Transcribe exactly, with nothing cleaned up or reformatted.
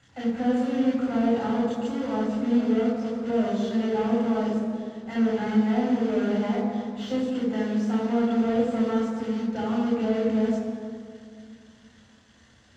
And presently cried out two or three words of Welsh in a loud voice, and when our men who were ahead shifted them somewhat away from us to lead down the gale